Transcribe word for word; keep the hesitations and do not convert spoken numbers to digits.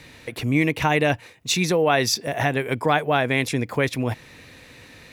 communicator. She's always had a great way of answering the question, well,